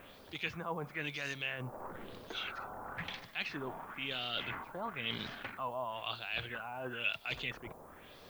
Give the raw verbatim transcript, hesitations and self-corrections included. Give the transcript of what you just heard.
because no one's gonna get it, man. Actually, the the, uh, the trail game. Oh, oh, okay. I, I, I can't speak.